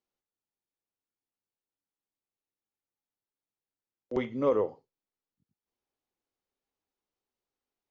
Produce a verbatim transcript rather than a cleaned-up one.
Ho ignoro.